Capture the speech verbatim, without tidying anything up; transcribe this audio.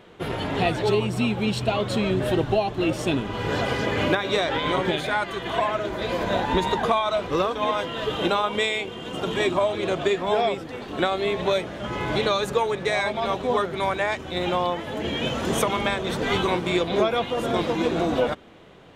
Has Jay-Z reached out to you for the Barclays Center? Not yet. You know, okay. Shout out to Carter, Mister Carter. Hello? Sean, you know what I mean? It's the big homie, the big homies. You know what I mean? But you know, it's going down. You know, we're working on that, and um, Summer Madness is gonna be a move. It's gonna be a move.